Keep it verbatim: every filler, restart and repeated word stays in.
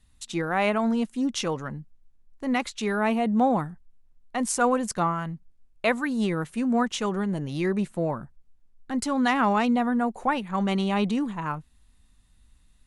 Next year I had only a few children. The next year I had more. And so it has gone. Every year a few more children than the year before. Until now I never know quite how many I do have.